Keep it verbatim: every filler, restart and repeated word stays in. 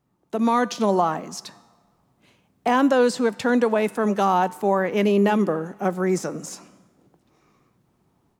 the marginalized, and those who have turned away from God for any number of reasons.